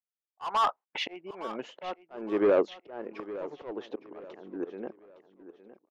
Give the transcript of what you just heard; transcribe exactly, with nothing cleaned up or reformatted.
Ama bir şey değil mi? Müstahak bence birazcık. Yani çok hafif alıştırdılar kendilerini.